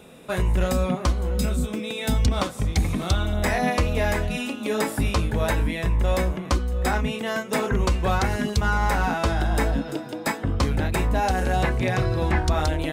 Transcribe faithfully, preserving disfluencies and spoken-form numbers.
Entró, nos unía más y más. Hey, aquí yo sigo al viento, caminando rumbo al mar, y una guitarra que acompaña.